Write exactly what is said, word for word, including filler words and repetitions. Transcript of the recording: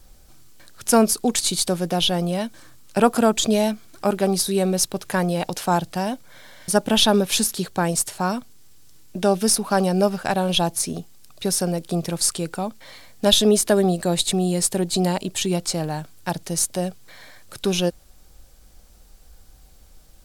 Chcąc uczcić to wydarzenie, rokrocznie organizujemy spotkanie otwarte. Zapraszamy wszystkich Państwa do wysłuchania nowych aranżacji piosenek Gintrowskiego. Naszymi stałymi gośćmi jest rodzina i przyjaciele artysty, którzy